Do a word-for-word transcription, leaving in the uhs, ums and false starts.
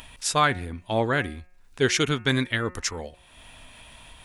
Beside him, already, there should have been an air patrol.